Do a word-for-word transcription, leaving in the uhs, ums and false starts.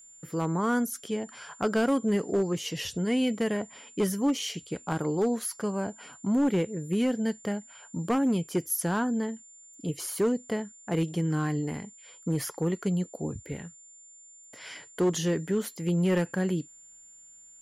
Фламандские, огородные овощи Шнейдера, извозчики Орловского, море Вернета, баня Тициана. И все это оригинальное, нисколько не копия. Тот же бюст Венеры Калипсо,